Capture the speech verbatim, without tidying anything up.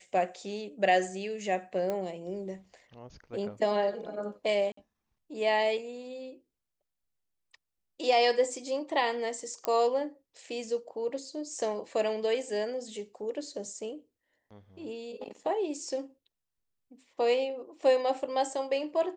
tipo, aqui, Brasil, Japão ainda. Nossa, que legal. Então, é. E aí. E aí eu decidi entrar nessa escola, fiz o curso, são, foram dois anos de curso, assim, Uhum. e foi isso. Foi, foi uma formação bem importante.